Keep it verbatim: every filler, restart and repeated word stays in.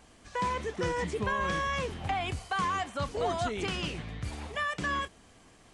Fives are thirty-five. Eight fives are forty.